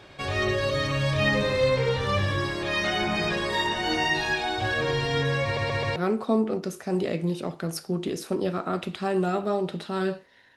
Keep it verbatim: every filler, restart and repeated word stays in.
rankommt und das kann die eigentlich auch ganz gut. Die ist von ihrer Art total nahbar und total